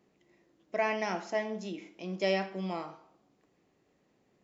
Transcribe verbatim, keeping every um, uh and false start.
Pranav Sanjeev and Jayakumar